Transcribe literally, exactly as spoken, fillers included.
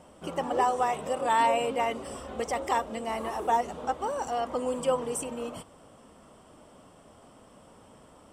Kita melawat gerai dan bercakap dengan apa pengunjung di sini.